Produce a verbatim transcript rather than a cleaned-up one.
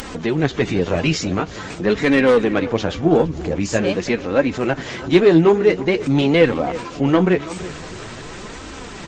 de una especie rarísima del género de mariposas búho que habita en el desierto de Arizona lleve el nombre de Minerva, un nombre